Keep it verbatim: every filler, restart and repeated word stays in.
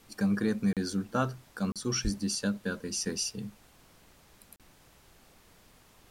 конкретный результат к концу шестьдесят пятой сессии.